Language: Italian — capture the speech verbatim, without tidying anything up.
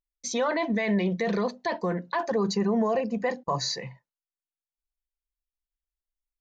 La sessione venne interrotta con atroce rumore di percosse.